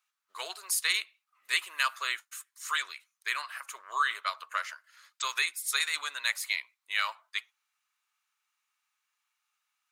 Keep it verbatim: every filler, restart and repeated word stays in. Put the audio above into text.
Golden State, they can now play f- freely. They don't have to worry about the pressure. So they say they win the next game, you know, they